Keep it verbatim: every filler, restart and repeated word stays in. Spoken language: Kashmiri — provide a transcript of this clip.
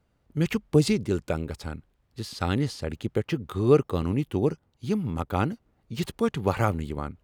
مےٚ چھ پزی دل تنگ گژھان ز سانہ سڑکہ پیٹھ چھ غیر قانونی طور یم مکانہٕ یتھ پٲٹھۍ وہراونہٕ یوان۔